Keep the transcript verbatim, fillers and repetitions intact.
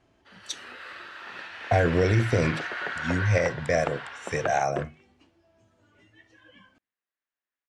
I really think you had better, said Allen.